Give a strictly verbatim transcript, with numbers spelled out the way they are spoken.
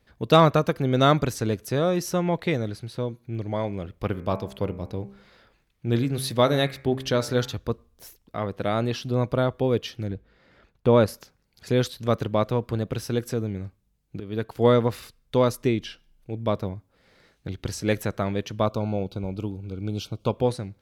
Оттам нататък не минавам през селекция и съм окей, нали, смисъл нормално, нали, първи батъл, втори батъл. Нали, но си вадя някакви полки, че аз следващия път, абе, трябва нещо да направя повече, нали. Тоест, следващите два-три батъла поне през селекция да мина. Да видя какво е в този стейдж от батъла. Нали, през селекция там вече батъл мод едно друго, нали, минеш на топ осем.